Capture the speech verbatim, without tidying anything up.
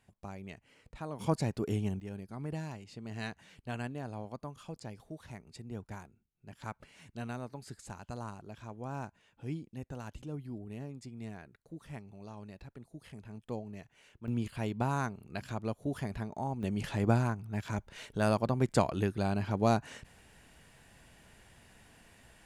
ไปเนี่ยถ้าเราเข้าใจตัวเองอย่างเดียวเนี่ยก็ไม่ได้ใช่ไหมฮะดังนั้นเนี่ยเราก็ต้องเข้าใจคู่แข่งเช่นเดียวกันนะครับดังนั้นเราต้องศึกษาตลาดแล้วครับว่าเฮ้ยในตลาดที่เราอยู่เนี่ยจริงๆเนี่ยคู่แข่งของเราเนี่ยถ้าเป็นคู่แข่งทางตรงเนี่ยมันมีใครบ้างนะครับแล้วคู่แข่งทางอ้อมเนี่ยมีใครบ้างนะครับแล้วเราก็ต้องไปเจาะลึกแล้วนะครับว่า